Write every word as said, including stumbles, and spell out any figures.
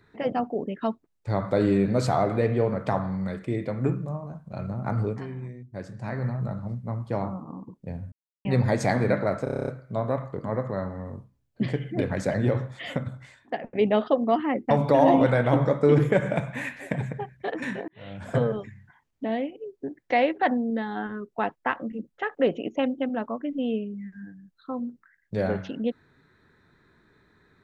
cây rau củ thì không. Không, tại vì nó sợ đem vô là trồng này kia trong nước nó đó, là nó ảnh hưởng tới À, hệ sinh thái của nó là không nó không ờ, cho. Dạ. Nhưng mà hiểu. hải sản thì rất là thích, nó rất tụi nó rất là khuyến khích đem hải sản vô. Tại vì nó không có hải sản Không có, bên tươi. này nó không có tươi. Ờ, Ừ, đấy. Cái phần à, quà tặng thì chắc để chị xem xem là có cái gì à, không, rồi dạ. chị nghiên